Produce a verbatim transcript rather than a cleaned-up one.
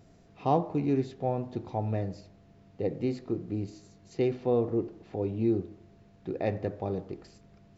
how could you respond to comments that this could be safer route for you to enter politics